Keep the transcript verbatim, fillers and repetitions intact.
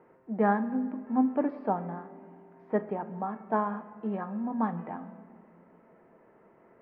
dan untuk mempersona setiap mata yang memandang.